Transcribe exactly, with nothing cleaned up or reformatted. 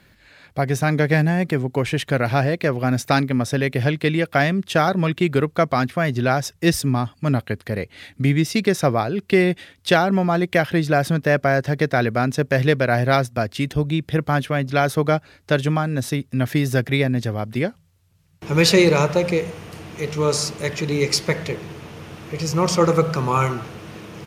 पाकिस्तान का कहना है कि वो कोशिश कर रहा है कि अफगानिस्तान के मसले के हल के लिए कायम चार मुल्की ग्रुप का पाँचवां इजलास इस माह मुनक़िद करे। बीबीसी के सवाल के चार ममालिक के आखिरी इजलास में तय पाया था कि तालिबान से पहले बराह रास्त बातचीत होगी, फिर पाँचवां इजलास होगा। तर्जुमान नफीस ज़करिया ने जवाब दिया, हमेशा ये रहा था कि it was actually expected, it is not sort of a command